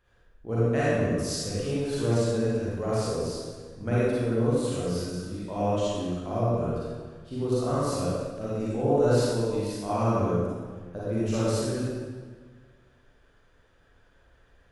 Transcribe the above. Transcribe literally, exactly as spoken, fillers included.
When Edmunds, the king's resident in Brussels, made remonstrances to the Archduke Albert, he was answered that the older Scottish Ireland had been transmitted